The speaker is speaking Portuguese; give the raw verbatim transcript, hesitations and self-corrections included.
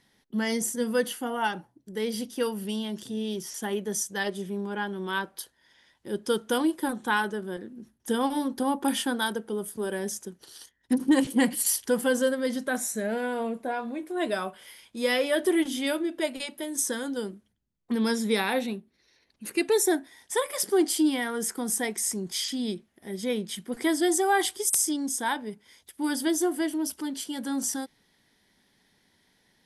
Mas eu vou te falar, desde que eu vim aqui, saí da cidade e vim morar no mato, eu tô tão encantada, velho, tão, tão apaixonada pela floresta. Tô fazendo meditação, tá muito legal. E aí, outro dia eu me peguei pensando numas viagens. E fiquei pensando, será que as plantinhas elas conseguem sentir a gente? Porque às vezes eu acho que sim, sabe? Tipo, às vezes eu vejo umas plantinhas dançando.